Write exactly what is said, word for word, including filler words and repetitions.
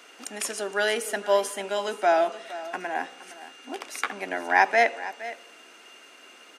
And this is a really simple single loop bow. I'm gonna, whoops, I'm gonna wrap it